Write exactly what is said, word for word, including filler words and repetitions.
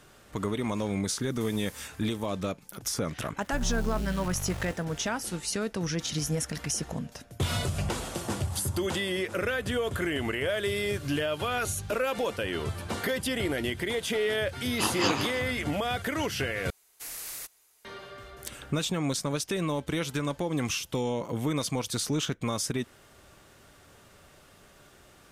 Поговорим о новом исследовании Левада-центра. А также главные новости к этому часу. Все это уже через несколько секунд. В студии «Радио Крым Реалии» для вас работают Катерина Некречия и Сергей Макрушин. Начнем мы с новостей, но прежде напомним, что вы нас можете слышать на среднем...